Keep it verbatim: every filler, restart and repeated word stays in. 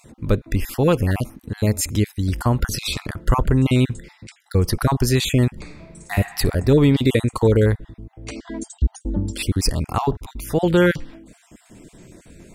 But before that, let's give the composition a proper name. Go to Composition, add to Adobe Media Encoder, choose an output folder,